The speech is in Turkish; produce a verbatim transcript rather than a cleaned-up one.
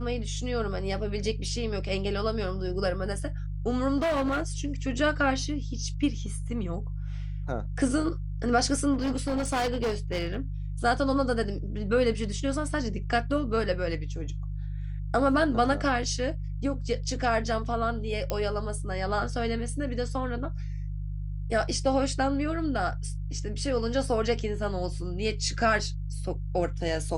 yapmayı düşünüyorum. Hani yapabilecek bir şeyim yok. Engel olamıyorum duygularıma dese. Umurumda olmaz. Çünkü çocuğa karşı hiçbir hissim yok. Ha. Kızın hani başkasının duygusuna da saygı gösteririm. Zaten ona da dedim böyle bir şey düşünüyorsan sadece dikkatli ol, böyle böyle bir çocuk. Ama ben bana karşı yok çıkaracağım falan diye oyalamasına, yalan söylemesine, bir de sonradan ya işte hoşlanmıyorum da işte bir şey olunca soracak insan olsun diye çıkar ortaya sok.